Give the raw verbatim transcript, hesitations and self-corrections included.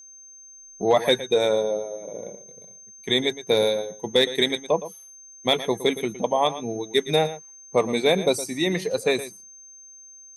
وواحد آه، كريمة آه، كوباية كريمة طبخ، ملح وفلفل طبعا وجبنة بارميزان، بس دي مش أساسي.